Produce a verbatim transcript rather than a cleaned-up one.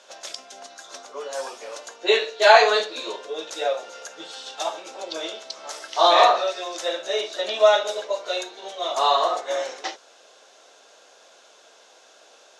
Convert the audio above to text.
फिर चाय वही पियो। रोज क्या शाम को वही। हाँ तो जो नहीं शनिवार को तो पक्का ही उतरूंगा। हाँ